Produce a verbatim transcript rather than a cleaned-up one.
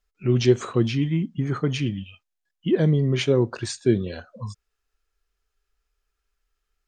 Ludzie wchodzili i wychodzili, i Emil myślał o Krystynie, o